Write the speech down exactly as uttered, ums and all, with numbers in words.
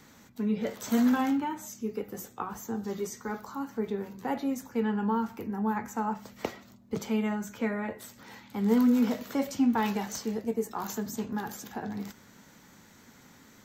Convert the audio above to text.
When you hit ten buying guests, you get this awesome veggie scrub cloth. We're doing veggies, cleaning them off, getting the wax off, potatoes, carrots. And then when you hit fifteen buying guests, you get these awesome sink mats to put underneath.